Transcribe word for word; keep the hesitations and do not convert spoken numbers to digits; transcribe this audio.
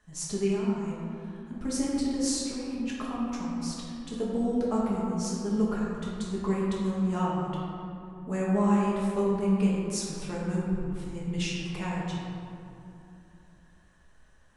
As to the eye, it presented a strange contrast to the bold ugliness of the lookout into the great mill yard, where wide folding gates were thrown open for the admission of carriages.